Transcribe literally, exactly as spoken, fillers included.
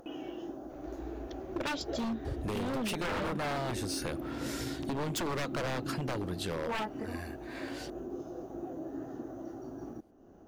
Прости. 네, 비가 오나 하셨어요. 이번 주 오락가락 한다 그러죠. 네.